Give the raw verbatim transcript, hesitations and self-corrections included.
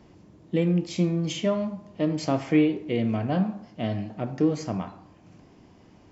Lim Chin Siong M Saffri A Manaf and Abdul Samad